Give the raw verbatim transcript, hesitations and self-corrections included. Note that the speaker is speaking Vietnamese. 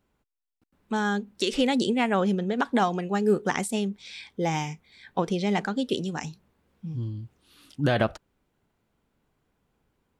mà chỉ khi nó diễn ra rồi thì mình mới bắt đầu mình quay ngược lại xem là ồ thì ra là có cái chuyện như vậy. Ừ. Đời độc